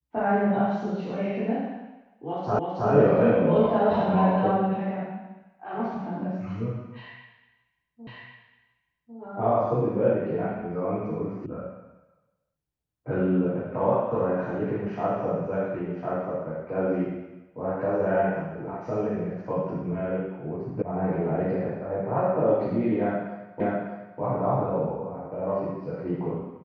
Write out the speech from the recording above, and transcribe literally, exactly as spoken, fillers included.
فعايزة بقى افصل شوية كده، وأفص- وافصل ايوه برضو، ايوه ما فقلت اروح ما الغردقة اعتقد. ولا حاجة، ارفه عن نفسي. بالظبط. اه. اه خدي بالك يعني زي ما انت قلت، ال- التوتر هيخليكي مش عارفة تذاكري، مش عارفة تركزي، وهكذا يعني. فانت الأحسن لك إنك تفضي دماغك وتدي المنهج اللي عليك، حتة حتة حتى لو كبير يعني. واحدة واحدة وهتعرفي تذاكريه كله.